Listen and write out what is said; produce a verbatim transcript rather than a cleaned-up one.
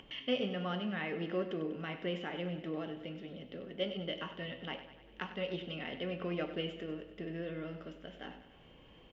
then in the morning right we go to my place right then we do all the things we need to do then in the afternoon like afternoon evening right then we go your place to to do the roller coaster stuff